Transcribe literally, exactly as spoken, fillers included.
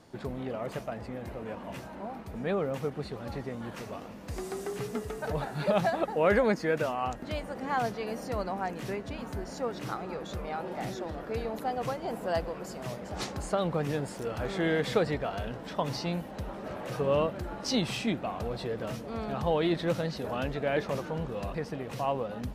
中意了，而且版型也特别好。哦，没有人会不喜欢这件衣服吧？我我是这么觉得啊。这一次看了这个秀的话，你对这一次秀场有什么样的感受呢？可以用三个关键词来给我们形容一下。三个关键词还是设计感、创新和继续吧，我觉得。嗯。然后我一直很喜欢这个 H R 的风格，佩斯里花纹。